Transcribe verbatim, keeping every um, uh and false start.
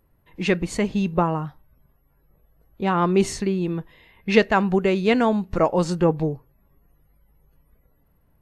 že by se hýbala. Já myslím, že tam bude jenom pro ozdobu.